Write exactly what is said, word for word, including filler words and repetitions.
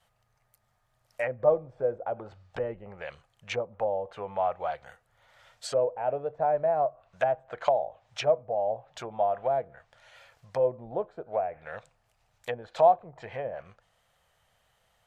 And Bowden says, I was begging them, jump ball to Ahmad Wagner. So out of the timeout, that's the call. Jump ball to Ahmad Wagner. Bowden looks at Wagner and is talking to him,